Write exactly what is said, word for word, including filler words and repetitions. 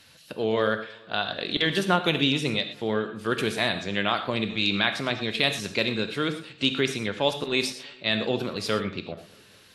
or uh, you're just not going to be using it for virtuous ends, and you're not going to be maximizing your chances of getting to the truth, decreasing your false beliefs, and ultimately serving people.